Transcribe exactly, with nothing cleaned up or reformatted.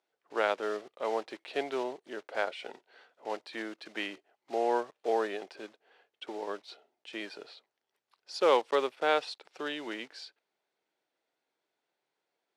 Rather, I want to kindle your passion. I want you to be more oriented towards Jesus. So, for the past three weeks,